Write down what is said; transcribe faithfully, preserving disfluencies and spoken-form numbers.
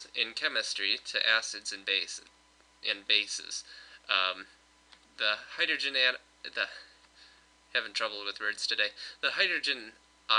in chemistry to acids and bases. And bases. Um, the hydrogen at the having trouble with words today. The hydrogen